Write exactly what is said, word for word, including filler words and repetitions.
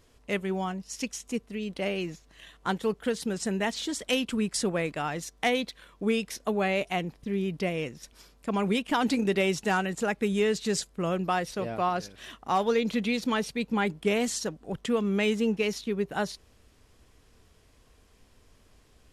everyone. sixty-three days until Christmas, and that's just eight weeks away, guys. Eight weeks away and three days. Come on, we're counting the days down. It's like the year's just flown by so yeah, fast. Yes. I will introduce my speak, my guests, or two amazing guests here with us